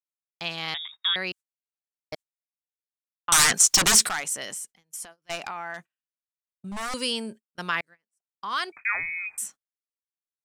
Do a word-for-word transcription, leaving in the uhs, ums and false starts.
and very response to this crisis. And so they are moving the migrants on purpose